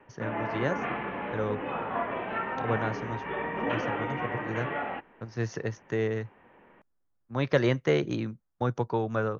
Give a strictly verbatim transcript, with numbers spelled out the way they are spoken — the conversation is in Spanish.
hace unos días, pero bueno, hace unos fines de semana fue en realidad. Entonces, este, muy caliente y muy poco húmedo